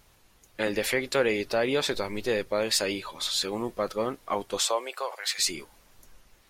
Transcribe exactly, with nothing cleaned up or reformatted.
El defecto hereditario se transmite de padres a hijos, según un patrón autosómico recesivo.